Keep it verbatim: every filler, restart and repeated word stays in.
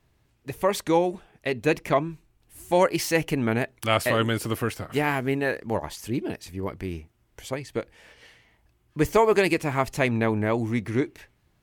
the first goal, it did come forty-second minute. Last five it, minutes of the first half. Yeah, I mean, uh, well, last three minutes if you want to be precise. But we thought we were going to get to half-time nil nil, regroup,